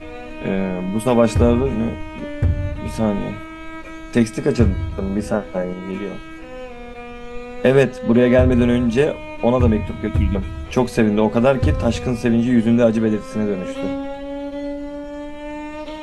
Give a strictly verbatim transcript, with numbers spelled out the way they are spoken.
Ee, bu savaşlarda ne- bir saniye. Teksti kaçırdım. Bir saniye geliyor. Evet, buraya gelmeden önce ona da mektup götürdüm. Çok sevindi. O kadar ki taşkın sevinci yüzünde acı belirtisine dönüştü.